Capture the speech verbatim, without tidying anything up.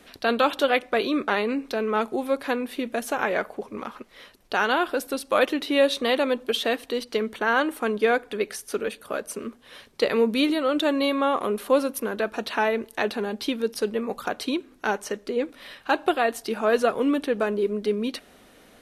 dann doch direkt bei ihm ein, denn Marc-Uwe kann viel besser Eierkuchen machen. Danach ist das Beuteltier schnell damit beschäftigt, den Plan von Jörg Dwix zu durchkreuzen. Der Immobilienunternehmer und Vorsitzender der Partei Alternative zur Demokratie, A Z D, hat bereits die Häuser unmittelbar neben dem Miet